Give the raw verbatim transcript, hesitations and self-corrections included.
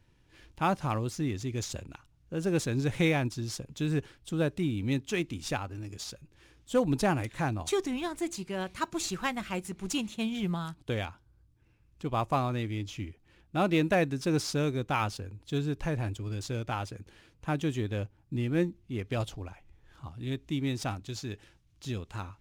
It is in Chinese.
他塔罗斯也是一个神啊，而这个神是黑暗之神，就是住在地里面最底下的那个神。所以我们这样来看哦，就等于让这几个他不喜欢的孩子不见天日吗？对啊，就把他放到那边去。然后连带的这个十二个大神，就是泰坦族的十二大神，他就觉得你们也不要出来，好，因为地面上就是只有他，